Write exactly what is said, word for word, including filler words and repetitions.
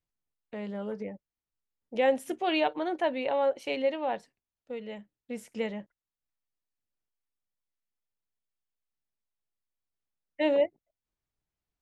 Öyle olur ya. Yani spor yapmanın tabii ama şeyleri var. Böyle riskleri. Evet.